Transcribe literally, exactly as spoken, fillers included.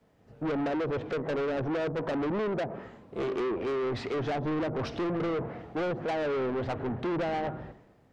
Mi hermano gestor internacional, porque a mí nunca eh, eh, es, es así una costumbre nuestra, de nuestra cultura.